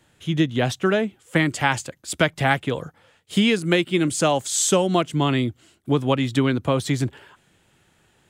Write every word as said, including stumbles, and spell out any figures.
he did yesterday, fantastic, spectacular. He is making himself so much money with what he's doing in the postseason.